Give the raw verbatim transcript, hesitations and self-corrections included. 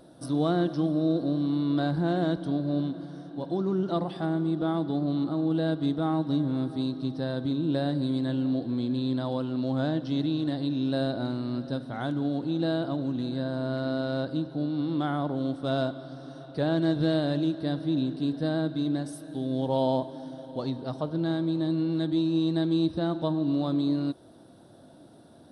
أزواجه أمهاتهم وأولو الأرحام بعضهم أولى ببعض في كتاب الله من المؤمنين والمهاجرين إلا أن تفعلوا إلى أوليائكم معروفا كان ذلك في الكتاب مسطورا وإذ أخذنا من النبيين ميثاقهم ومن